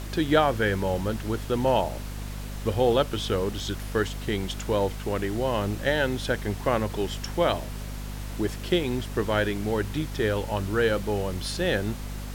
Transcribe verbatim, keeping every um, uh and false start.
to Yahweh moment with them all. The whole episode is at First Kings twelve twenty-one and Second Chronicles twelve, with Kings providing more detail on Rehoboam's sin